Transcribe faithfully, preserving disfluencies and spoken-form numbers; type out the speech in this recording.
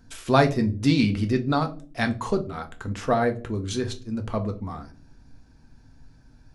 Flight indeed he did not and could not contrive to exist in the public mind.